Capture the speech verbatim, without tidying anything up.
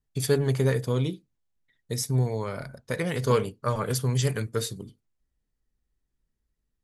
في فيلم كده ايطالي اسمه، تقريبا ايطالي، اه اسمه ميشن امبوسيبل.